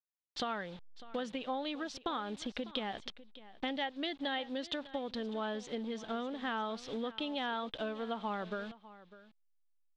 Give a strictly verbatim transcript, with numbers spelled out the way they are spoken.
Sorry, was the only response he could get. And at midnight Mister Fulton was in his own house looking out over the harbor.